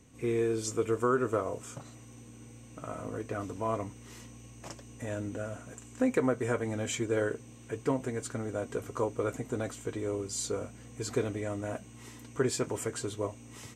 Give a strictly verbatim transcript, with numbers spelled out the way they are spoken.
is the diverter valve uh, right down the bottom. And uh, I think I might be having an issue there. I don't think it's going to be that difficult, but I think the next video is, uh, is going to be on that. Pretty simple fix as well.